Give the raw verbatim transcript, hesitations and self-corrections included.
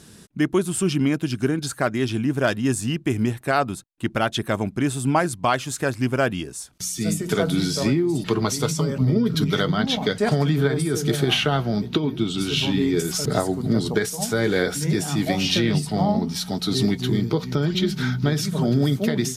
Depois do surgimento de grandes cadeias de livrarias e hipermercados que praticavam preços mais baixos que as livrarias. Se traduziu por uma situação muito dramática, com livrarias que fechavam todos os dias, alguns best-sellers que se vendiam com descontos muito importantes, mas com um encarecimento